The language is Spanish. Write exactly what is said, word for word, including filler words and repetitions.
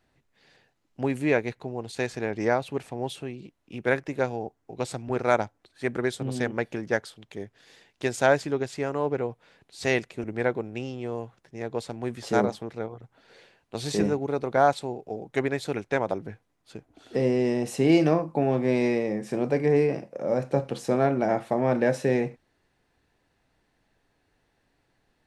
muy viva, que es como, no sé, celebridad súper famoso y, y prácticas o, o cosas muy raras. Siempre pienso, no sé, en Mm, Michael Jackson, que quién sabe si lo que hacía o no, pero no sé, el que durmiera con niños, tenía cosas muy sí, bizarras a bo, su alrededor. No sé si te sí. ocurre otro caso o qué opináis sobre el tema, tal vez. Sí. Eh, sí, ¿no? Como que se nota que a estas personas la fama le hace